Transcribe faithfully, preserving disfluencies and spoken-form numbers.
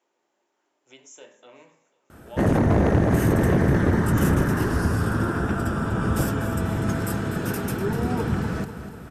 Vincent Ng.